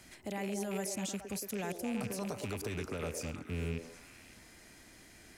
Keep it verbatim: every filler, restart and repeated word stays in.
realizować naszych postulatów. A co takiego w tej deklaracji